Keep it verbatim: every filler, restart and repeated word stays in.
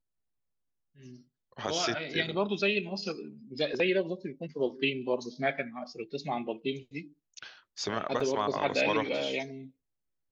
مم. هو وحسيت يعني برضو زي مصر، زي زي ده بالظبط بيكون في بلطيم. برضو سمعت عن، لو تسمع عن بلطيم دي، سمع حد برضو بسمع كذا اه حد بس قال ما لي بقى روحتش. يعني.